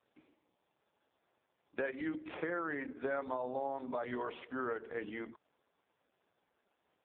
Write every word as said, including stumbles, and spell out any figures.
that you carried them along by your Spirit, and you